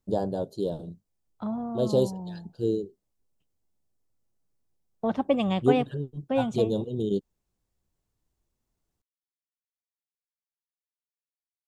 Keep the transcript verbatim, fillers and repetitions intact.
ญาณดาวเทียมอ๋ไม่ใช่สัอญญาณคลื่นโอ้ถ้าเป็นอย่างไงก็ยังยุคนั้นก็ยังใช้ดาวเทียมยังไม่มี